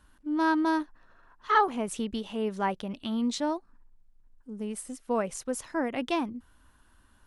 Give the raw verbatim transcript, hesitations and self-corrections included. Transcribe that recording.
Mama, how has he behaved like an angel?" Lisa's voice was heard again.